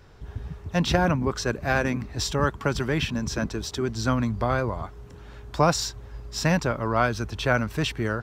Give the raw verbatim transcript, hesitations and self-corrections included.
And Chatham looks at adding historic preservation incentives to its zoning bylaw. Plus, Santa arrives at the Chatham Fish Pier